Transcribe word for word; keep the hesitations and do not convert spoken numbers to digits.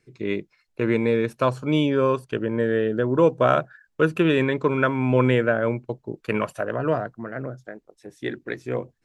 que, que viene de Estados Unidos, que viene de, de Europa, pues que vienen con una moneda un poco que no está devaluada como la nuestra. Entonces, sí, el precio